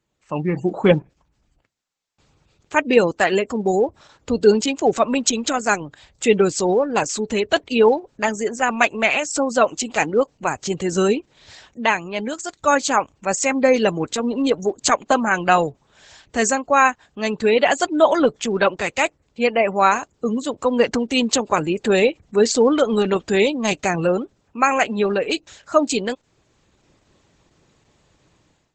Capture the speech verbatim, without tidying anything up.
Phóng viên Vũ Khuyên. Phát biểu tại lễ công bố, Thủ tướng Chính phủ Phạm Minh Chính cho rằng chuyển đổi số là xu thế tất yếu đang diễn ra mạnh mẽ, sâu rộng trên cả nước và trên thế giới. Đảng, Nhà nước rất coi trọng và xem đây là một trong những nhiệm vụ trọng tâm hàng đầu. Thời gian qua, ngành thuế đã rất nỗ lực chủ động cải cách, hiện đại hóa, ứng dụng công nghệ thông tin trong quản lý thuế với số lượng người nộp thuế ngày càng lớn, mang lại nhiều lợi ích không chỉ nâng